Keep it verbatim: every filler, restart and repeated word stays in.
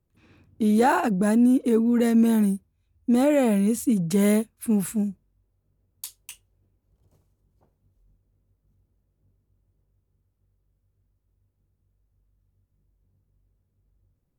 Ìyá àgbà ní ewúrẹ́ mẹ́rin, mẹ́rẹ̀ẹ̀rin sì jẹ́ funfun.